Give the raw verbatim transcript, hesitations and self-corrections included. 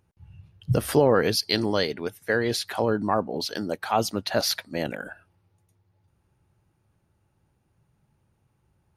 The floor is inlaid with various colored marbles in the Cosmatesque manner.